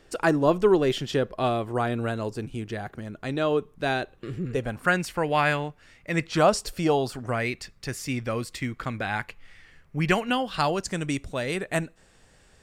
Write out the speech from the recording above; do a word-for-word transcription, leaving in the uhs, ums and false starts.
I love the relationship of Ryan Reynolds and Hugh Jackman. I know that mm-hmm. they've been friends for a while, and it just feels right to see those two come back. We don't know how it's going to be played, and